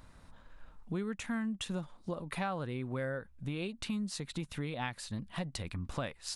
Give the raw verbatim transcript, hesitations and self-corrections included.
We returned to the locality where the eighteen sixty-three accident had taken place.